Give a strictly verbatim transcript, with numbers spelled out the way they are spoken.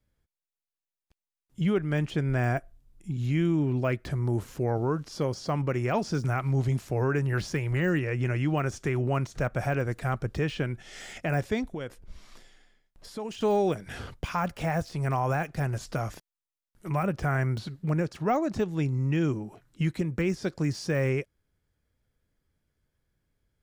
You had mentioned that you like to move forward, so somebody else is not moving forward in your same area. You know, you want to stay one step ahead of the competition. And I think with social and podcasting and all that kind of stuff, a lot of times when it's relatively new, you can basically say,